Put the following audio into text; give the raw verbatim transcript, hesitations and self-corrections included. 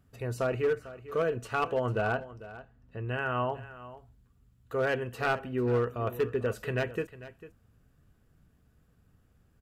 hand side here. Go ahead and tap on that, and now go ahead and tap your uh, Fitbit that's connected.